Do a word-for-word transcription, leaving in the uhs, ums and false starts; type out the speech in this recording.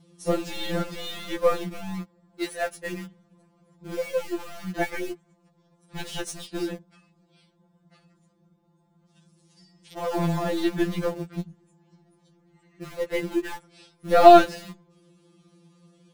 Sonntag, ihr seid weg. Danke. Ich hab's nicht gesehen. Oh, ein lebendiger Rupin. Lebendiger. Ja,